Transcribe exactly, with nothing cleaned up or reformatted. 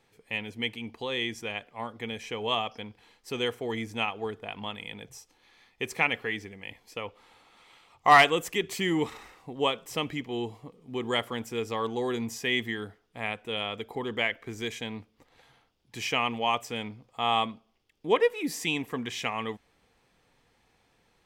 and is making plays that aren't going to show up, and so therefore he's not worth that money. And it's it's kind of crazy to me. So, all right, let's get to what some people would reference as our Lord and Savior at uh, the quarterback position, Deshaun Watson. Um, what have you seen from Deshaun over